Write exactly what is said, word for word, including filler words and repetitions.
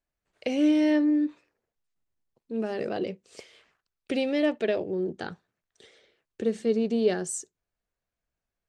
Em, vale, vale. Primera pregunta. ¿Preferirías